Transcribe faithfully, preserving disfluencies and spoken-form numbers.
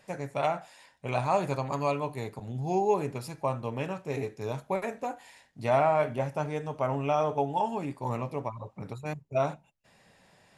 que está relajado y está tomando algo que como un jugo y entonces cuando menos te, te das cuenta, ya, ya estás viendo para un lado con un ojo y con el otro para otro. Entonces estás